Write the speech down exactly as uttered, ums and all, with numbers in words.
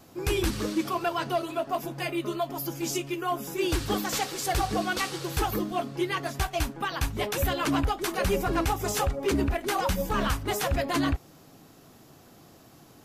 Minto, e como eu adoro o meu povo querido, não posso fingir que não vi. Vossa chefe chegou como a nave do fronte, subordinadas batem bala. E aqui se ela bateu porque a diva acabou, fechou o pico e perdeu a fala. Deixa pedalar.